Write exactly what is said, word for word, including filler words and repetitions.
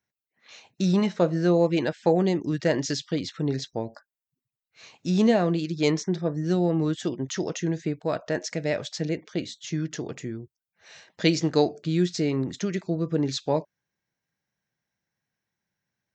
Ine fra Hvidovre vinder fornem uddannelsespris på Niels Brock. Ine Agnete Jensen fra Hvidovre modtog den toogtyvende februar Dansk Erhvervs Talentpris tyve toogtyve. Prisen går gives til en studiegruppe på Niels Brock